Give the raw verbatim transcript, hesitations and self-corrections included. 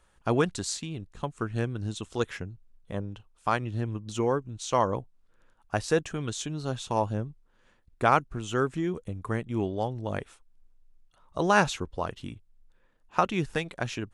I went to see and comfort him in his affliction, and, finding him absorbed in sorrow, I said to him as soon as I saw him, 'God preserve you and grant you a long life.' 'Alas!' replied he, 'how do you think I should have